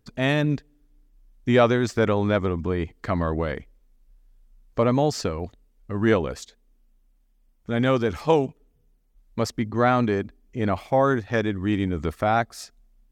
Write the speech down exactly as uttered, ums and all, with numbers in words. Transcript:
and the others that'll inevitably come our way. But I'm also a realist. And I know that hope must be grounded in a hard-headed reading of the facts